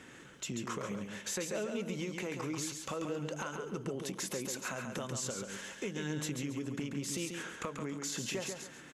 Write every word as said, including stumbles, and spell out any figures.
to Ukraine, saying only the U K, Greece, Poland and the Baltic states had done so. In an interview with the B B C, Pumbrick suggests